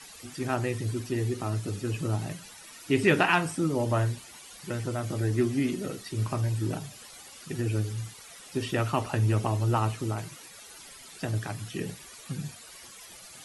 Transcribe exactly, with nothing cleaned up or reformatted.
以及他的内心世界也是把人拯救出来，也是有在暗示我们人生当中的忧郁的情况样子啊，有些人就需要靠朋友把我们拉出来，这样的感觉。嗯，